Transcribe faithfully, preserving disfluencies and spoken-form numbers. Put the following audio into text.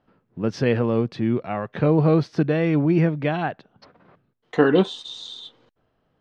Let's say hello to our co-host today. We have got Curtis.